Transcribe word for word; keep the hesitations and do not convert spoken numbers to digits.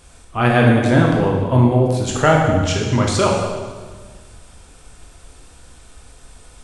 I had an example of Umwelt's craftsmanship myself.